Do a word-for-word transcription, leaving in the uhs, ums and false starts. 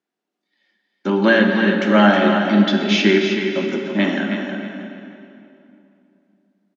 The lead had dried into the shape of the pan.